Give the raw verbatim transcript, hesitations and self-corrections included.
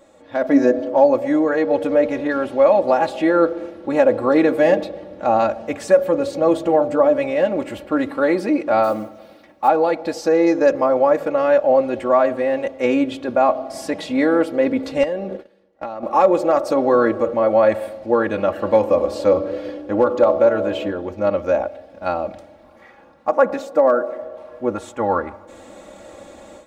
Happy that all of you were able to make it here as well. Last year we had a great event, uh, except for the snowstorm driving in, which was pretty crazy. Um, I like to say that my wife and I on the drive-in aged about six years, maybe ten. Um, I was not so worried, but my wife worried enough for both of us, so it worked out better this year with none of that. Um, I'd like to start with a story.